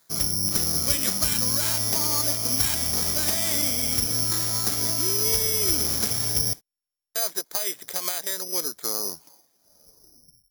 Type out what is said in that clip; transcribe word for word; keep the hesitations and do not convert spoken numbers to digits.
When you find the right one, it's the magical thing. How's it pays to come out here in the wintertime?